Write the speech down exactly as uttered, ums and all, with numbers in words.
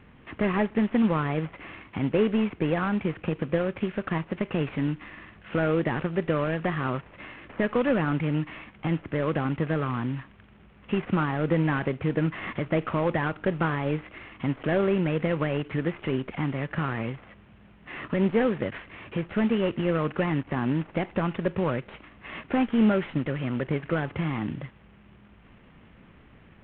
Their husbands and wives, and babies beyond his capability for classification, flowed out of the door of the house, circled around him, and spilled onto the lawn. He smiled and nodded to them as they called out goodbyes and slowly made their way to the street and their cars. When Joseph, his twenty-eight-year-old grandson, stepped onto the porch, Frankie motioned to him with his gloved hand.